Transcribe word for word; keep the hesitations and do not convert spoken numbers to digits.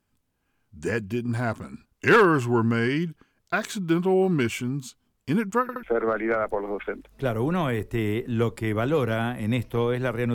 That didn't happen. Errors were made, accidental omissions, inadvertent. Ser validada por los docentes. Claro, uno este, lo que valora en esto es la reanudación